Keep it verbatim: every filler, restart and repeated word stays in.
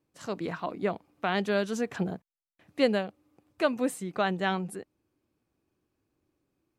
特别好用，反而觉得就是可能变得更不习惯这样子。